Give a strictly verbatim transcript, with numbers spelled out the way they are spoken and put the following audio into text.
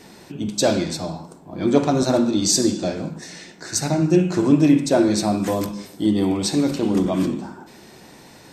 입장에서 영접하는 사람들이 있으니까요. 그 사람들, 그분들 입장에서 한번 이 내용을 생각해 보려고 합니다.